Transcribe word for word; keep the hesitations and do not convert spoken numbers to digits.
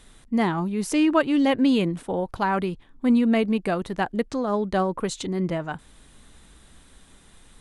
Now you see what you let me in for, Cloudy, when you made me go to that little old dull Christian Endeavour.